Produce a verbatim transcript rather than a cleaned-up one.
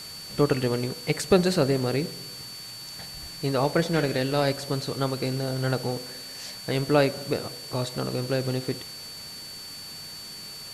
Total revenue. Expenses அதே மாதிரி இந்த ஆப்ரேஷன் நடக்கிற எல்லா எக்ஸ்பென்ஸும் நமக்கு என்ன நடக்கும், எம்ப்ளாயி காஸ்ட் நடக்கும், எம்ப்ளாயி பெனிஃபிட்,